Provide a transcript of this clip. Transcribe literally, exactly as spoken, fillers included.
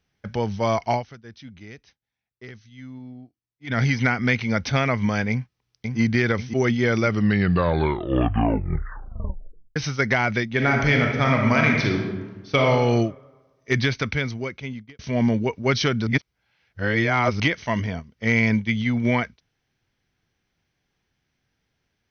type of uh, offer that you get. If you, you know, he's not making a ton of money. He did a four-year, eleven million dollars order. This is a guy that you're not paying a ton of money to. So it just depends what can you get for him and what, what's your desires get from him. And do you want